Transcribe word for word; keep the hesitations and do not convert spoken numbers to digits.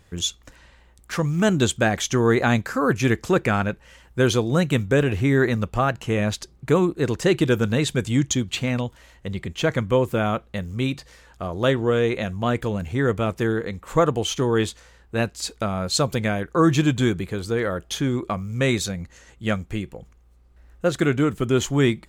Tremendous backstory. I encourage you to click on it. There's a link embedded here in the podcast. Go. It'll take you to the Naismith YouTube channel, and you can check them both out and meet uh, LayRay and Michael and hear about their incredible stories. That's uh, something I urge you to do because they are two amazing young people. That's going to do it for this week.